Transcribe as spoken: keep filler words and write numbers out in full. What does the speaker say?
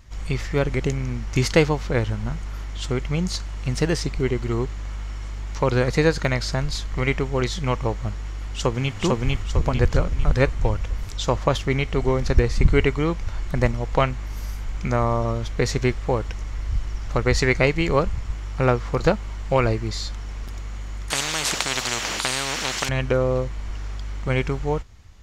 if you are getting this type of error, na, so it means inside the security group for the S S H connections twenty-two port is not open. So we need to so we need to open that, uh, that port. So first we need to go inside the security group and then open the specific port for specific I P or allow for the all I Ps. In my security group I have opened uh, twenty-two port.